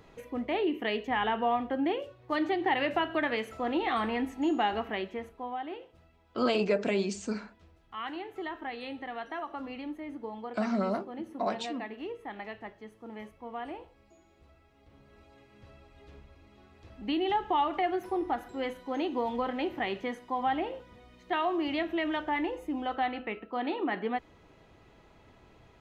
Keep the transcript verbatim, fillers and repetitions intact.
వేసుకుంటే ఈ ఫ్రై చాలా బాగుంటుంది. కొంచెం కరివేపాకు కూడా వేసుకొని ఆనియన్స్ని బాగా ఫ్రై చేసుకోవాలి. Lega para isso. ఆనియన్స్ ఇలా ఫ్రై అయిన తర్వాత ఒక మీడియం సైజ్ గోంగూర కట్ చేసుకొని శుభ్రంగా కడిగి సన్నగా కట్ చేసుకొని వేసుకోవాలి. దీనిలో పావు టేబుల్ స్పూన్ పసుపు వేసుకొని గోంగూరని ఫ్రై చేసుకోవాలి. స్టవ్ మీడియం ఫ్లేమ్లో కానీ సిమ్లో కానీ పెట్టుకొని మధ్య మధ్య